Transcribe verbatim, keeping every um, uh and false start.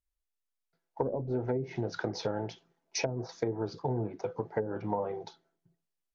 Where observation is concerned, chance favours only the prepared mind.